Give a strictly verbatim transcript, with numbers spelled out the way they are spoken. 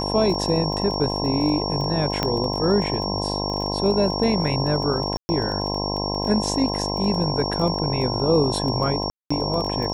fights antipathy and natural aversions, so that they may never appear, and seeks even the company of those who might be objects